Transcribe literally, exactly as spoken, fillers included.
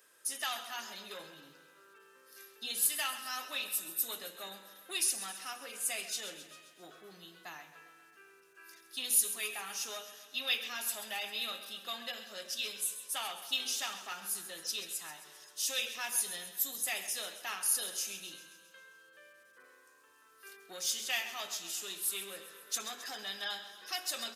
知道他很有名，也知道他为主做的工，为什么他会在这里？我不明白。天使回答说，因为他从来没有提供任何建造天上房子的建材，所以他只能住在这大社区里。我实在好奇，所以追问，怎么可能呢？他怎么